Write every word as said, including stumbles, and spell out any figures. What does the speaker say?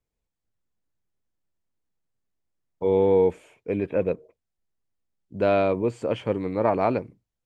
اوف، قلة ادب. ده بص اشهر من نار على العلم.